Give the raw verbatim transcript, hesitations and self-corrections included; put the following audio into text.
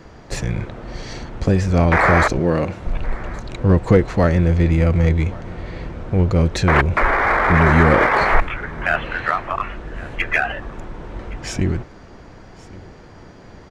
and places all across the world. Real quick before I end the video, maybe we'll go to New York. Passenger drop off. You got it. See what